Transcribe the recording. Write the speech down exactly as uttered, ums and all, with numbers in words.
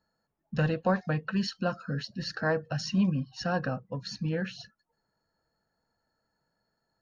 The report by Chris Blackhurst described a seamy saga of smears.